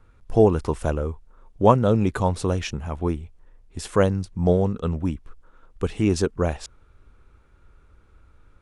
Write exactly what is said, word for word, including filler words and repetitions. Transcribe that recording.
Poor little fellow, one only consolation have we. His friends mourn and weep, but he is at rest.